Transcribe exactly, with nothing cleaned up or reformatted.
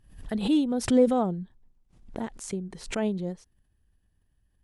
and he must live on. That seemed the strangest.